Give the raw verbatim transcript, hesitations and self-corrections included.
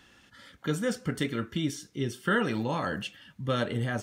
Because this particular piece is fairly large, but it has